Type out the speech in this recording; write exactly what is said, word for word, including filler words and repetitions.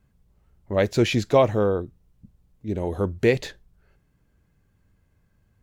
right? So she's got her, you know, her bit,